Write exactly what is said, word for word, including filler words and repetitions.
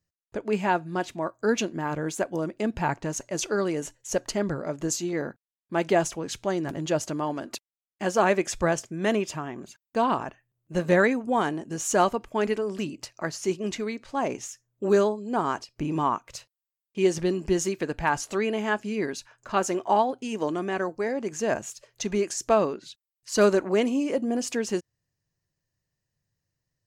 But we have much more urgent matters that will impact us as early as September of this year. My guest will explain that in just a moment. As I've expressed many times, God, the very one the self-appointed elite are seeking to replace, will not be mocked. He has been busy for the past three and a half years, causing all evil, no matter where it exists, to be exposed, so that when he administers his